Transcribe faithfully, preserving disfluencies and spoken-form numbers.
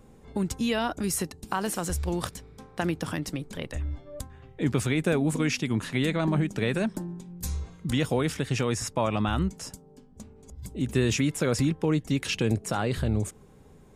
Und ihr wisst alles, was es braucht, damit ihr mitreden könnt. Über Frieden, Aufrüstung und Krieg wollen wir heute reden. Wie käuflich ist unser Parlament? In der Schweizer Asylpolitik stehen Zeichen auf